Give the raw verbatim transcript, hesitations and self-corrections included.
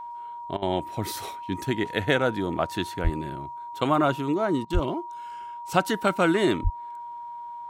어, 벌써 윤택의 에헤라디오 마칠 시간이네요. 저만 아쉬운 거 아니죠? 사칠팔팔 님